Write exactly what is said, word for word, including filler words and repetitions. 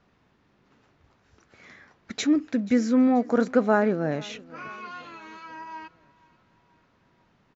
почему ты безумолку разговариваешь